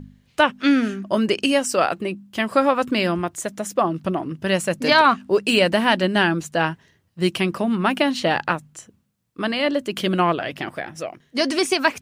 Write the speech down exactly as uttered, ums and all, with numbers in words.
Mm. Om det är så att ni kanske har varit med om att sätta span på någon på det sättet. Ja. Och är det här det närmsta vi kan komma kanske att man är lite kriminalare kanske. Så. Ja, du vill se vakt,